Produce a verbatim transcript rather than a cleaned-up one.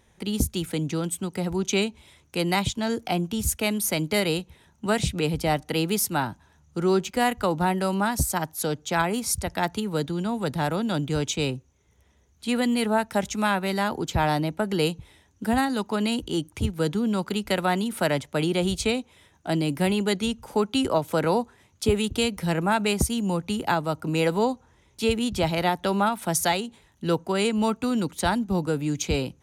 મંત્રી સ્ટીફન જોન્સનું કહેવું છે કે નેશનલ એન્ટી સ્કેમ સેન્ટરે વર્ષ બે હજાર ત્રેવીસમાં રોજગાર કૌભાંડોમાં સાતસો ચાળીસ ટકાથી વધુનો વધારો નોંધ્યો છે. જીવન નિર્વાહ ખર્ચમાં આવેલા ઉછાળાને પગલે ઘણા લોકોને એકથી વધુ નોકરી કરવાની ફરજ પડી રહી છે અને ઘણી બધી ખોટી ઓફરો જેવી કે ઘરમાં બેસી મોટી આવક મેળવો જેવી જાહેરાતોમાં ફસાઈ લોકોએ મોટું નુકસાન ભોગવ્યું છે.